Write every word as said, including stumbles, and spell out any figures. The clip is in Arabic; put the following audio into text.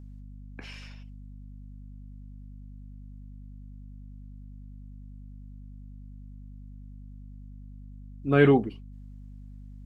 نيروبي.